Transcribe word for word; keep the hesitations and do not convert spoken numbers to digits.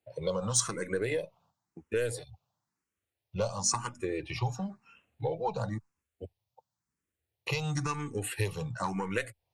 انما النسخه الاجنبيه ممتازه. لا انصحك ت- تشوفه، موجود على كينجدم اوف هيفن او مملكه